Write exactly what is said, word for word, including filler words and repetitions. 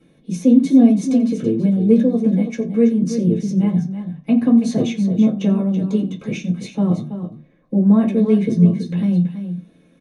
He seemed to know instinctively when a little of the natural brilliancy of his manner and conversation would not jar on the deep depression of his father, or might relieve his mother's pain.